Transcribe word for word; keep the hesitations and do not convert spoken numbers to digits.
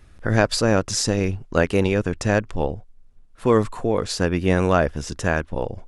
Perhaps I ought to say, like any other tadpole, for of course I began life as a tadpole.